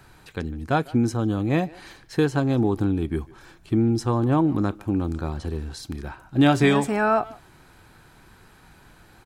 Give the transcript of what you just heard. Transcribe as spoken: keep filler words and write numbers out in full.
시간입니다. 김선영의 세상의 모든 리뷰, 김선영 문화평론가 자리하셨습니다. 안녕하세요. 안녕하세요.